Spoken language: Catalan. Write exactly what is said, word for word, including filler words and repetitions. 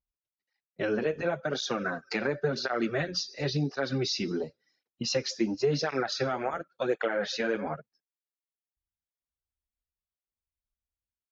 El dret de la persona que rep els aliments és intransmissible i s'extingeix amb la seva mort o declaració de mort.